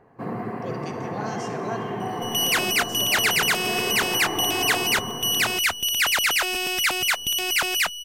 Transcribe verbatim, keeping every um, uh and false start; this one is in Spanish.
porque te vas a cerrar.